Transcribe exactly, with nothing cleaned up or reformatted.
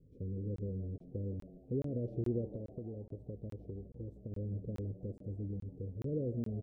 A járási hivatal foglalkoztatási osztályán kellett ezt az igényt jelezni,